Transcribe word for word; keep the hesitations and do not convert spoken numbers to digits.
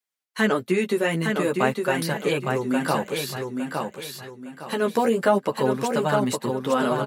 Hän on tyytyväinen Hän työpaikkansa Egloomin kaupassa. Hän on Porin kauppakoulusta valmistuttuaan ollut